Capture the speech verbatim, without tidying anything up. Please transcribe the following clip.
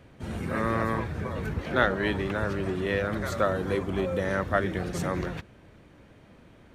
Um, not really, not really yet. I'm gonna start labeling it down probably during the summer.